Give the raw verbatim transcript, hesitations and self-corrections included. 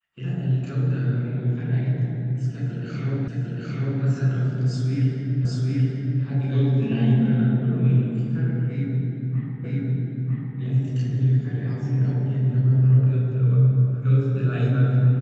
يعني الجودة م عالية جدًا، إذا كان في الإخراج في الإخراج مثلًا أو في التصوير تصوير حتى جودة اللعيبة كلّه يعني في فرق رهيب، رهيب. يعني أنتِ بتتكلمي في فرق عظيم أوي يعني يا نهار أبيض! اللي هو في جودة اللعيبة